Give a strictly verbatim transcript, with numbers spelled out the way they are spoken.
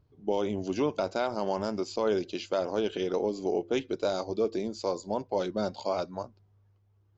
با این وجود قطر همانند سایر کشورهای غیر عضو اوپک به تعهدات این سازمان پایبند خواهد ماند.